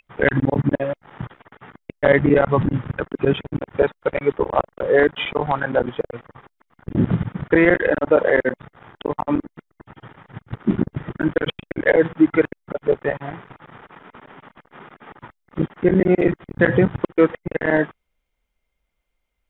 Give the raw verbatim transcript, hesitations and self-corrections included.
Add mode में ID आप अपनी एप्लीकेशन में प्रेस करेंगे तो आपका एड शो होने लग जाएगा। क्रिएट अनदर एड, तो हम इंटरेस्टिंग एड्स भी क्रिएट कर देते हैं। इसके लिए सेटिंग्स जो थी एड